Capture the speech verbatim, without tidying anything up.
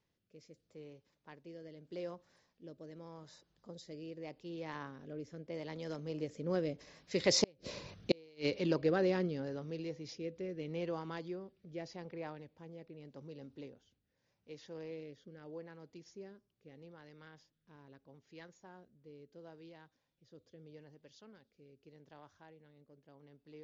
que es este partido del empleo, lo podemos conseguir de aquí al horizonte del año dos mil diecinueve. Fíjese, eh, en lo que va de año, de dos mil diecisiete, de enero a mayo, ya se han creado en España quinientos mil empleos. Eso es una buena noticia que anima además a la confianza de todavía esos tres millones de personas que quieren trabajar y no han encontrado un empleo.